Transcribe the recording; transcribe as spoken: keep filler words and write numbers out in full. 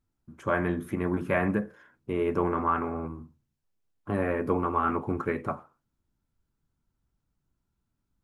cioè nel fine weekend, e do una mano, eh, do una mano concreta.